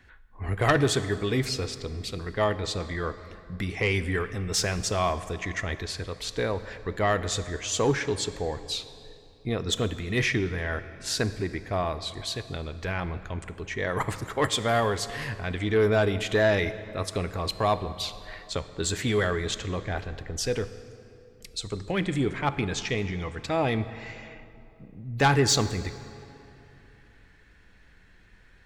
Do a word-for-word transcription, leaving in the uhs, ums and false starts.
Regardless of your belief systems and regardless of your behavior in the sense of that you're trying to sit up still, regardless of your social supports, you know, there's going to be an issue there simply because you're sitting on a damn uncomfortable chair over the course of hours, and if you're doing that each day, that's going to cause problems. So there's a few areas to look at and to consider. So from the point of view of happiness changing over time, that is something to